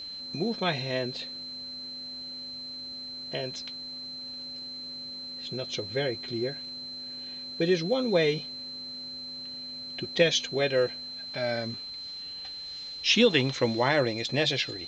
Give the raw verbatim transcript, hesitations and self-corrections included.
move my hand, and it's not so very clear, but it's one way to test whether um, shielding from wiring is necessary.